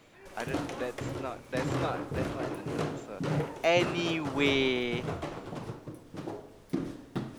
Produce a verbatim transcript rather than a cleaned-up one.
I don't. That's not. That's not. That's not an answer. Anyway.